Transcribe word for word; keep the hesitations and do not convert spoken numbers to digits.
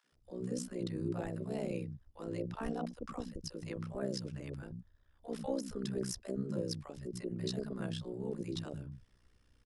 All this they do, by the way, while they pile up the profits of the employers of labor, or force them to expend those profits in bitter commercial war with each other.